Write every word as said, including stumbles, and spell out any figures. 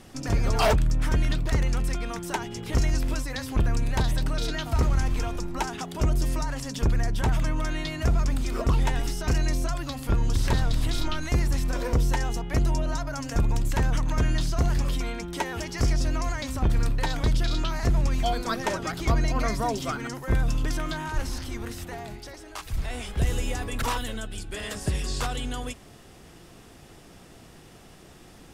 Oh. I need a bed and I'm taking no time. Your niggas pussy, that's one thing we not. Start clutching that fire when I get off the block. I pull up too fly, that's it dripping that drop. I've been running it up, I've been keeping them hands. If you sucking this up, we gon' fill them with shells. Catch my niggas, they stuck in themselves. I've been through a lot, but I'm never gon' tell. I'm running this show like I'm Keenan and Kel. They just catching on, I ain't talking them down. You ain't tripping my heaven when you oh been my god, like, I'm on a roll right now. Bitch on the hottest, just keep it a stack. Hey, lately I've been counting up these bands. Shawty know we